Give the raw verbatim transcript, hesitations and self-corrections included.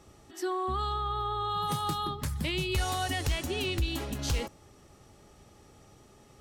تو ای یار قدیمی